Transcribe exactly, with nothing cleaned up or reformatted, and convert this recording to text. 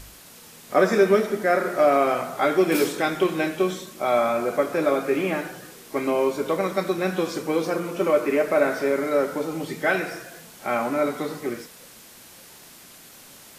Ahora sí les voy a explicar uh, algo de los cantos lentos uh, de parte de la batería. Cuando se tocan los cantos lentos se puede usar mucho la batería para hacer uh, cosas musicales. Uh, una de las cosas que les